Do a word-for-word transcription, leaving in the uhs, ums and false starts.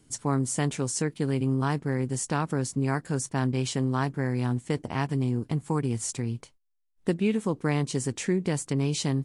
transformed central circulating library, the Stavros Niarchos Foundation Library on fifth Avenue and fortieth Street. The beautiful branch is a true destination,